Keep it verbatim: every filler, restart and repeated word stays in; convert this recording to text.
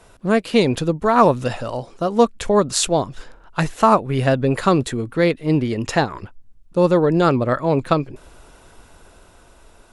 When I came to the brow of the hill that looked toward the swamp, I thought we had been come to a great Indian town, though there were none but our own company.